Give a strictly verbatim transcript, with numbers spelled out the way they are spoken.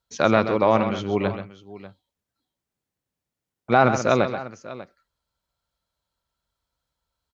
اسألها تقول اه انا مشغولة. لا انا بسألك.